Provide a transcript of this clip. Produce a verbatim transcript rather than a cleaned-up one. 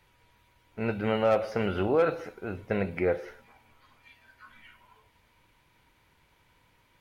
Nedmen ɣef tmezwart d tneggart.